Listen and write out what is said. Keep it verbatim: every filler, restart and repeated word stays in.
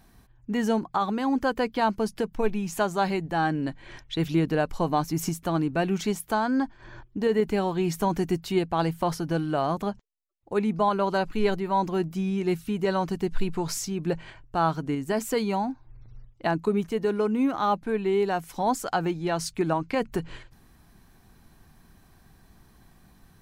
Des hommes armés ont attaqué un poste de police à Zahedan, chef-lieu de la province du Sistan et Baloutchistan. Deux des terroristes ont été tués par les forces de l'ordre. Au Liban, lors de la prière du vendredi, les fidèles ont été pris pour cible par des assaillants. Et un comité de l'ONU a appelé la France à veiller à ce que l'enquête